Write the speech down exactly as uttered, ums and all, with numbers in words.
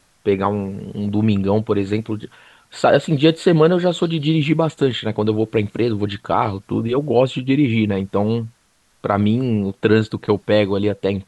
Pegar um, um domingão, por exemplo. de- sa- Assim, dia de semana eu já sou de dirigir bastante, né? Quando eu vou pra empresa, eu vou de carro, tudo, e eu gosto de dirigir, né? Então, pra mim, o trânsito que eu pego ali até a